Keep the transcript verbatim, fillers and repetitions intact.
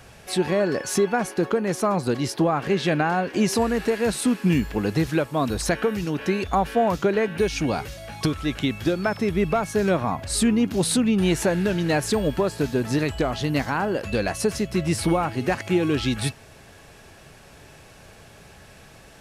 Ses vastes connaissances de l'histoire régionale et son intérêt soutenu pour le développement de sa communauté en font un collègue de choix. Toute l'équipe de MaTV Bas-Saint-Laurent s'unit pour souligner sa nomination au poste de directeur général de la Société d'histoire et d'archéologie du